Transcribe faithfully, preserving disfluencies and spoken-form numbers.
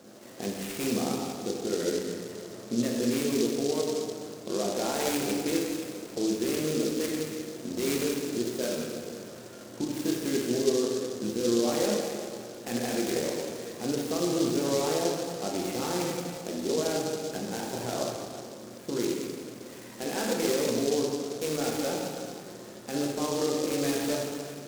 and Shema the third, Nethaneel the fourth, Ragai the fifth, Hosea the sixth, David the seventh, whose sisters were Zeruiah and Abigail, and the sons of Zeruiah, Abishai, and Joab, and Asahel, three. And Abigail bore Amasa, and the father of Amasa